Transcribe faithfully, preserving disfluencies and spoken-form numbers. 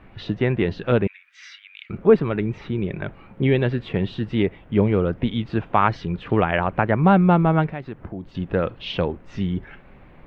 时间点是二零零七年。为什么零七年呢？因为那是全世界拥有了第一支发行出来，然后大家慢慢慢慢开始普及的手机。